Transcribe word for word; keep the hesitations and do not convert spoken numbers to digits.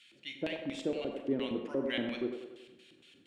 Thank you so much for being on the program with